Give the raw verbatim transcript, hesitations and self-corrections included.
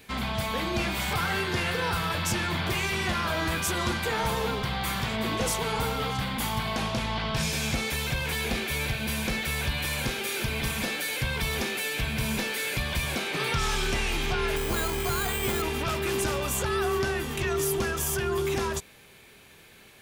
And you find it hard to be a little girl in this world. Money fight will buy you broken toes. Arrogance will soon catch